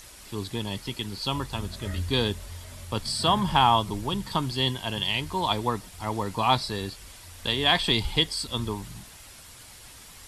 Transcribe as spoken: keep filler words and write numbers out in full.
feels good. And I think in the summertime it's going to be good. But somehow the wind comes in at an angle. I wear I wear glasses that it actually hits on the